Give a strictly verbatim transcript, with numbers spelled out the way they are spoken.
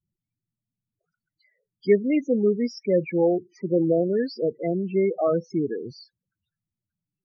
Give me the movie schedule for The Loners at M J R Theatres.